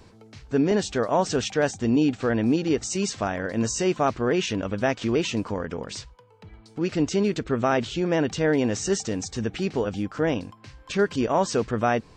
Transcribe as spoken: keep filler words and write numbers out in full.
The minister also stressed the need for an immediate ceasefire and the safe operation of evacuation corridors. We continue to provide humanitarian assistance to the people of Ukraine. Turkey also provides